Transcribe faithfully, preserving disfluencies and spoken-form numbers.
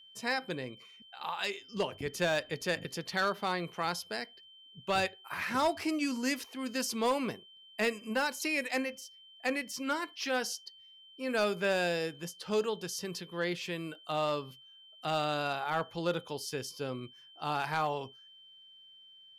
it's happening. I look, it's a it's a it's a terrifying prospect, but how can you live through this moment and not see it? And it's and it's not just, you know, the this total disintegration of uh, our political system, uh, how